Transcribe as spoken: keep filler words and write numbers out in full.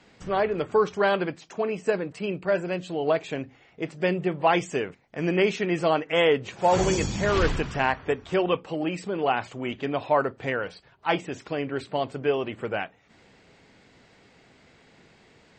Tonight, in the first round of its twenty seventeen presidential election, it's been divisive, and the nation is on edge following a terrorist attack that killed a policeman last week in the heart of Paris. ISIS claimed responsibility for that.